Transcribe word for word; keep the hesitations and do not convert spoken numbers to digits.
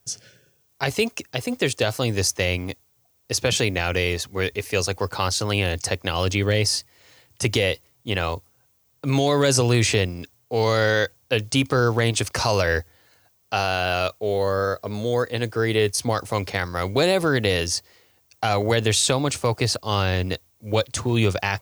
I think I think there's definitely this thing, especially nowadays, where it feels like we're constantly in a technology race to get, you know, more resolution or a deeper range of color uh, or a more integrated smartphone camera, whatever it is, uh, where there's so much focus on what tool you have access